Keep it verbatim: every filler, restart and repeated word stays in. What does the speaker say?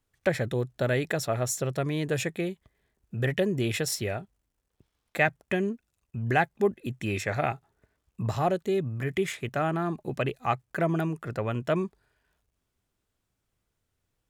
अष्टशतोत्तरैकसहस्रतमे दशके ब्रिटन्देशस्य captain Blackwood इत्येषः भारते ब्रिटिश् हितानाम् उपरि आक्रमणं कृतवन्तं